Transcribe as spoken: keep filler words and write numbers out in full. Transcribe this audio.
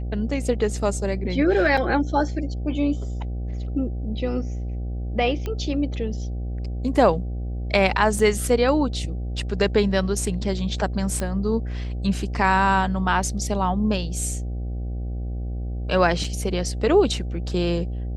Eu não tenho certeza se o fósforo é grande. Juro, é, é um fósforo tipo de uns, de uns dez centímetros. Então, é, às vezes seria útil. Tipo, dependendo assim, que a gente tá pensando em ficar no máximo, sei lá, um mês. Eu acho que seria super útil, porque